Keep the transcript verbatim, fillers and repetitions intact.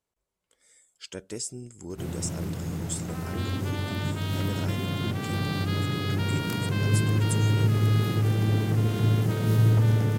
Stattdessen wurde das andere Russland angeboten, eine reine Kundgebung auf dem Gebiet Finnlands durchzuführen.